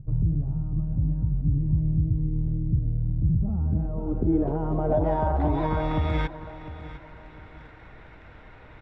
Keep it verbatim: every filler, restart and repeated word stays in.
Ti la mala mia